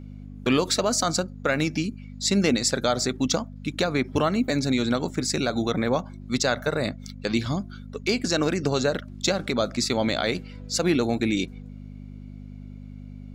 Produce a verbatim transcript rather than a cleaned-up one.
तो लोकसभा सांसद प्रणीति शिंदे ने सरकार से पूछा कि क्या वे पुरानी पेंशन योजना को फिर से लागू करने का विचार कर रहे हैं। यदि हाँ, तो एक जनवरी दो हज़ार चार के बाद की सेवा में आए सभी लोगों के लिए